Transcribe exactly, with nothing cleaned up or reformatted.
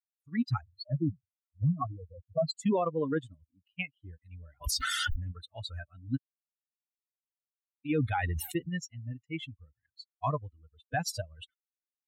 three titles every week, one audiobook, plus two Audible originals you can't hear anywhere else. Members also have unlimited video-guided fitness and meditation programs. Audible delivers bestsellers